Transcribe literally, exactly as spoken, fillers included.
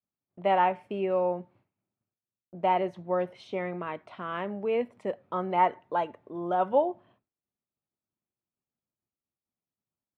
that I feel that is worth sharing my time with to on that like level,